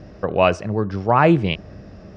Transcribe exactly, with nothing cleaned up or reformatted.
it was, and we're driving